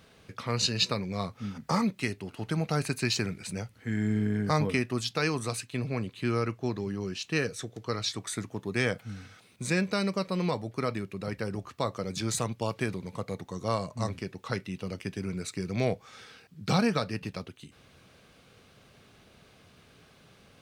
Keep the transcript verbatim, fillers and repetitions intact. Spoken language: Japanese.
感心したのが、うん、アンケートをとても大切にしてるんですね。へー、アンケート自体を座席の方に キューアール コードを用意してそこから取得することで、うん、全体の方のまあ僕らでいうと大体 ろくパーセント から じゅうさんパーセント 程度の方とかがアンケート書いていただけてるんですけれども、誰が出てた時